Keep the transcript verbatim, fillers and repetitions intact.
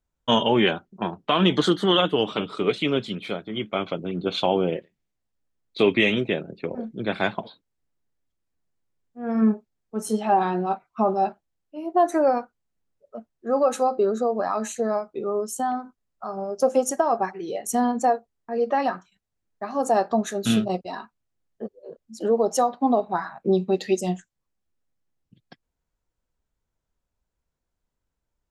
嗯，欧元，嗯，当然你不是住那种很核心的景区啊，就一般，反正你就稍微周边一点的就嗯应该还好。嗯，我记下来了。好的。诶，那这个，呃，如果说，比如说我要是，比如先呃坐飞机到巴黎，先在巴黎待两天，然后再动身去嗯。那边，呃，如果交通的话，你会推荐什么？